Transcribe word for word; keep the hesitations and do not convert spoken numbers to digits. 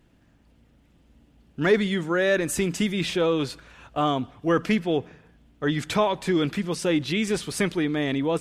Maybe you've read and seen T V shows um, where people, or you've talked to, and people say Jesus was simply a man. He wasn't